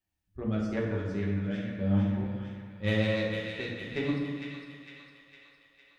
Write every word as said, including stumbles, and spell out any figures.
Diplomacia, por exemplo, né? Então, é, te- temos